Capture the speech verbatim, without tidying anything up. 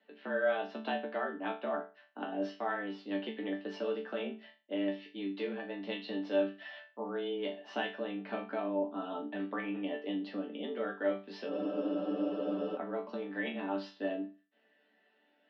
for uh, some type of garden outdoor. Uh, as far as you know, keeping your facility clean. If you do have intentions of recycling cocoa um, and bringing it into an indoor grow facility, a real clean greenhouse, then